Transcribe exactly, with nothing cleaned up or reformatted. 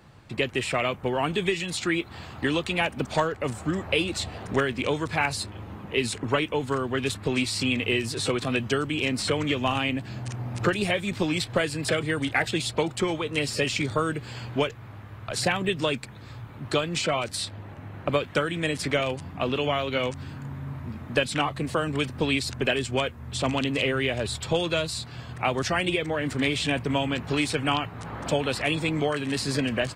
to get this shot out, but we're on Division Street. You're looking at the part of Route eight where the overpass is right over where this police scene is. So it's on the Derby and Sonia line. Pretty heavy police presence out here. We actually spoke to a witness, says she heard what sounded like gunshots about thirty minutes ago, a little while ago. That's not confirmed with police, but that is what someone in the area has told us. Uh, we're trying to get more information at the moment. Police have not told us anything more than this is an investigation.